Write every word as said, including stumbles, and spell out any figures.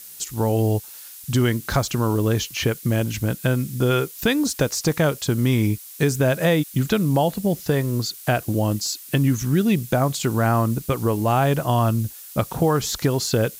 role doing customer relationship management. And the things that stick out to me is that, A, you've done multiple things at once and you've really bounced around, but relied on a core skill set